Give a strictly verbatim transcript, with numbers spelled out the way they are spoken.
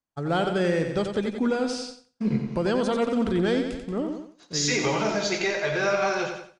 hablar de dos películas. Podríamos hablar de un remake, ¿no? Sí, vamos a hacer, sí que en vez de hablar de